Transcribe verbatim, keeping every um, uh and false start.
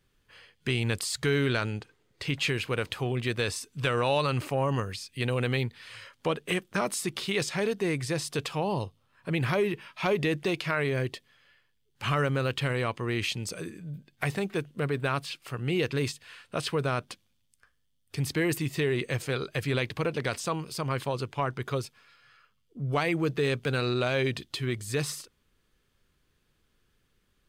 been at school, and teachers would have told you this, they're all informers, you know what I mean? But if that's the case, how did they exist at all? I mean, how how did they carry out paramilitary operations? I think that maybe that's, for me at least, that's where that conspiracy theory, if it, if you like to put it like that, some, somehow falls apart, because why would they have been allowed to exist